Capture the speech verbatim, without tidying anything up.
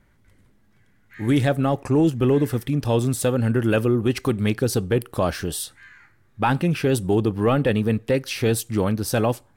We have now closed below the fifteen thousand seven hundred level, which could make us a bit cautious. Banking shares, both the Brunt and even Text shares joined the sell-off,